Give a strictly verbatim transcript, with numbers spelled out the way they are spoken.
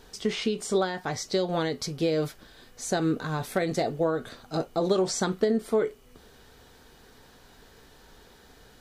sheets left. I still wanted to give some uh, friends at work a, a little something for